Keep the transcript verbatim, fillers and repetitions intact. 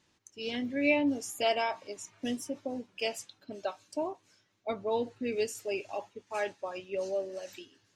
D'Andrea Noceda is principal guest conductor, a role previously occupied by Yoel Levi.